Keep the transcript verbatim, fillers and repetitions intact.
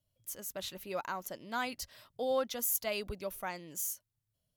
especially if you're out at night, or just stay with your friends